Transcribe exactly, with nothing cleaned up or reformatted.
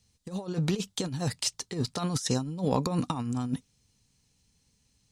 Jag håller blicken högt utan att se någon annan